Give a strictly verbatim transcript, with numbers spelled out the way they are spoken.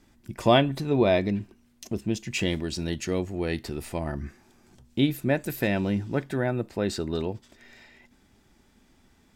He climbed into the wagon with Mister Chambers, and they drove away to the farm. Eve met the family, looked around the place a little,